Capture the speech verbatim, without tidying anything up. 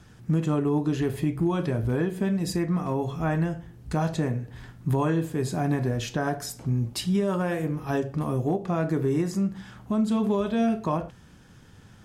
mythologische Figur der Wölfin ist eben auch eine Gattin. Wolf ist einer der stärksten Tiere im alten Europa gewesen und so wurde Gott